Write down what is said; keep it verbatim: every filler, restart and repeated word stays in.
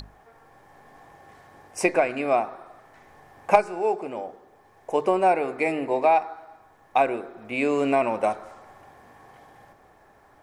世界には数多くの異なる言語がある理由なのだ。